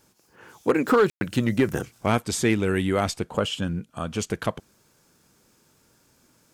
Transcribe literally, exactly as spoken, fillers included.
What encouragement can you give them? I have to say, Larry, you asked a question uh, just a couple